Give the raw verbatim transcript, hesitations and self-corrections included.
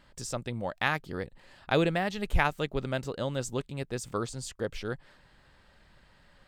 to something more accurate, I would imagine a Catholic with a mental illness looking at this verse in Scripture